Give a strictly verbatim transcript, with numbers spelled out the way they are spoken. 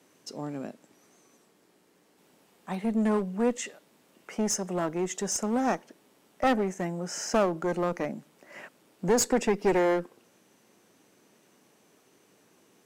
It's ornament. I didn't know which piece of luggage to select. Everything was so good looking. This particular